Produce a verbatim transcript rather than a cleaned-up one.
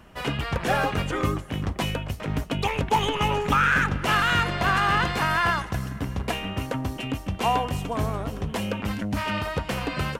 Tell the truth. Don't wanna lie, lie, lie. All is one.